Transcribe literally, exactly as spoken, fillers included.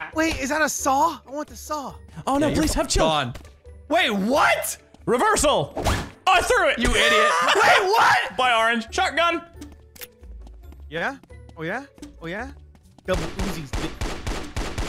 Wait, is that a saw? I want the saw. Oh no, yeah, please have chill. Gone. Wait, what? Reversal. Oh, I threw it. You idiot. Wait, what? By orange. Shotgun. Yeah? Oh yeah? Oh yeah? Double Uzis.